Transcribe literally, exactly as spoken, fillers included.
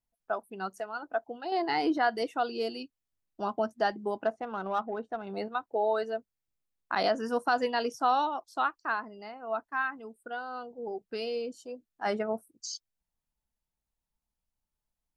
para o final de semana para comer, né? E já deixo ali ele uma quantidade boa para a semana. O arroz também, mesma coisa. Aí, às vezes, vou fazendo ali só, só a carne, né? Ou a carne, ou o frango, ou o peixe. Aí já vou...